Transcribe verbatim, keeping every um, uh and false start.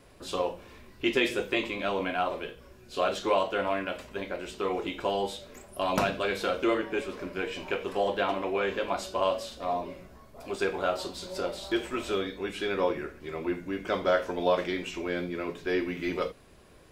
So he takes the thinking element out of it. So I just go out there and I don't even have to think. I just throw what he calls. Um, I, like I said, I threw every pitch with conviction, kept the ball down and away, hit my spots, um, was able to have some success. It's resilient. We've seen it all year. You know, we've, we've come back from a lot of games to win. You know, today we gave up